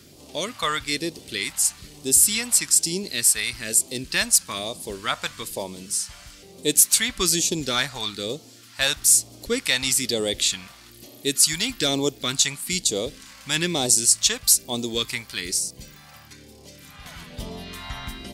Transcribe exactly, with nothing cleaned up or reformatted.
or corrugated plates, the C N sixteen S A has intense power for rapid performance. Its three-position die holder helps quick and easy direction. Its unique downward punching feature minimizes chips on the working place.